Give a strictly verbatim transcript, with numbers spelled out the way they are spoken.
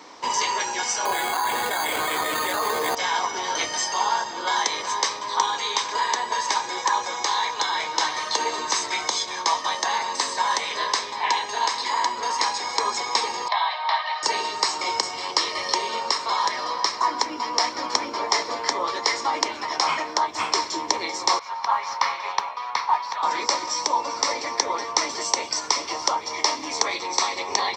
Sorry, but it's for the greater good. Raise the stakes, make it fun, and these ratings might ignite.